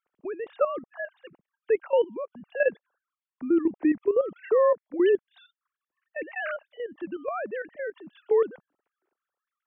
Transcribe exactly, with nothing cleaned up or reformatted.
When they saw him passing, they called him up and said, "Little people of sharp wits," and asked him to divide their inheritance for them.